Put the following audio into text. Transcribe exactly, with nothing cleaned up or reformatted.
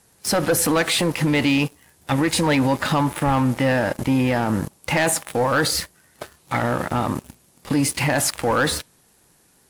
So the selection committee originally will come from the, the um, task force, our um, police task force.